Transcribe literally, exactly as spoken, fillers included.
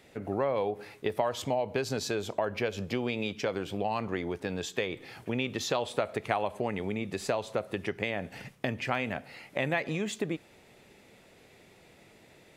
grow if our small businesses are just doing each other's laundry within the state. We need to sell stuff to California. We need to sell stuff to Japan and China. And that used to be